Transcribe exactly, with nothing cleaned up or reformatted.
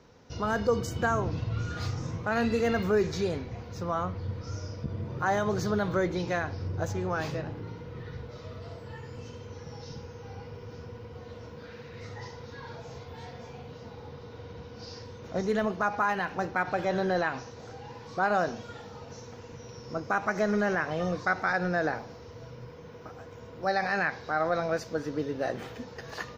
Mga dogs daw. Parang hindi ka na virgin. Gusto mo? Ayaw mo, gusto mo ng virgin ka. Ah, sige, kumain ka na. O hindi na magpapaanak, magpapagano na lang. Baron, magpapagano na lang, yung magpapaano na lang. Walang anak, para walang responsibilidad.